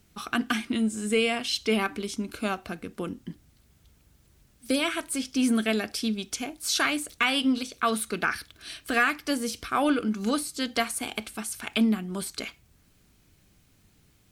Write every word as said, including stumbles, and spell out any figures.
auch an einen sehr sterblichen Körper gebunden. Wer hat sich diesen Relativitätsscheiß eigentlich ausgedacht? Fragte sich Paul und wusste, dass er etwas verändern musste.